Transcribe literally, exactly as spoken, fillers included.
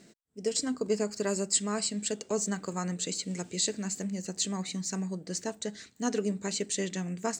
Widoczna kobieta, która zatrzymała się przed oznakowanym przejściem dla pieszych. Następnie zatrzymał się samochód dostawczy. Na drugim pasie przejeżdżają dwa